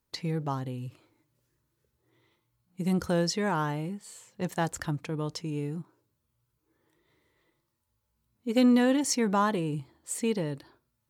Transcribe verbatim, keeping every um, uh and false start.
to your body. You can close your eyes if that's comfortable to you. You can notice your body seated